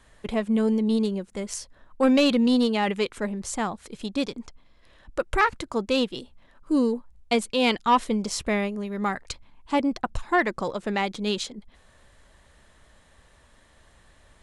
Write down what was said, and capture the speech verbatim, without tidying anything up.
would have known the meaning of this, or made a meaning out of it for himself if he didn't. But practical Davy, who, as Anne often despairingly remarked, hadn't a particle of imagination,